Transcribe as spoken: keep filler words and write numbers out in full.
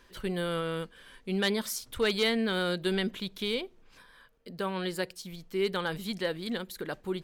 Être une, une manière citoyenne de m'impliquer dans les activités, dans la vie de la ville, hein, puisque la politique